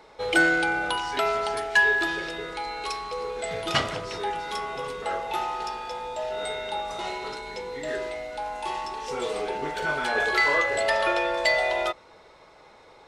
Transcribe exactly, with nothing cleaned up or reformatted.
So it would come out of the parking lot.